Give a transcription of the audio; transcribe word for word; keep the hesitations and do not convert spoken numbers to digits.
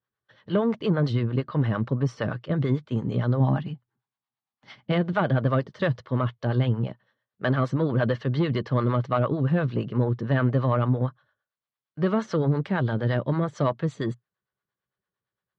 Långt innan Julie kom hem på besök en bit in i januari. Edvard hade varit trött på Marta länge, men hans mor hade förbjudit honom att vara ohövlig mot vem det vara må. Det var så hon kallade det om man sa precis